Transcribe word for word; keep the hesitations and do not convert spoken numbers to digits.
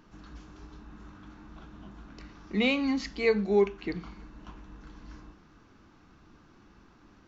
ленинские горки